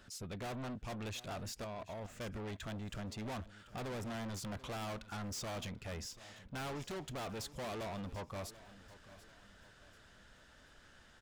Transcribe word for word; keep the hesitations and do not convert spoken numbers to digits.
that the government published at the start of February twenty twenty-one, otherwise known as the McLeod and Sargent case. Now, we've talked about this quite a lot on the podcast.